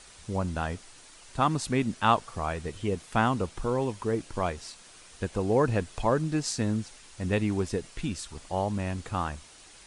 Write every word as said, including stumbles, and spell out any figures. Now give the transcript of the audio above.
One night, Thomas made an outcry that he had found a pearl of great price, that the Lord had pardoned his sins, and that he was at peace with all mankind.